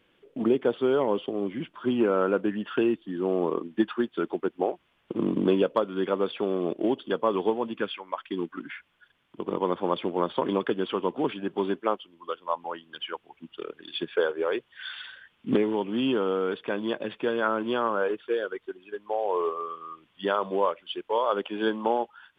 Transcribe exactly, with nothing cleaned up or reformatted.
où les casseurs sont juste pris à la baie vitrée qu'ils ont détruite complètement. Mais il n'y a pas de dégradation haute, il n'y a pas de revendication marquée non plus. Donc on n'a pas d'informations pour l'instant. Une enquête bien sûr est en cours. J'ai déposé plainte au niveau de la gendarmerie bien sûr pour toutes les faits avérés. Mais aujourd'hui, euh, est-ce qu'il y a un lien, est-ce qu'il y a un lien à effet avec les événements euh, d'il y a un mois, je ne sais pas, avec les événements